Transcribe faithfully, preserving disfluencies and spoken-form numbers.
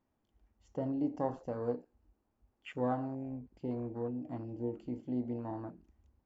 Stanley Toft Stewart Chuan Keng Boon and Zulkifli Bin Mohamed